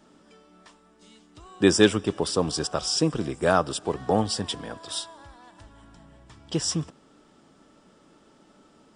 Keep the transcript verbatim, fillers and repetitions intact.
Desejo que possamos estar sempre ligados por bons sentimentos. Que sim.